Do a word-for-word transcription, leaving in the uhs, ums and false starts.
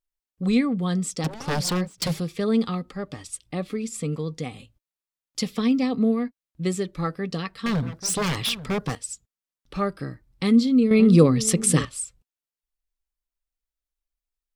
We're one step closer to fulfilling our purpose every single day. To find out more, visit parker.com slash purpose. Parker, engineering your success.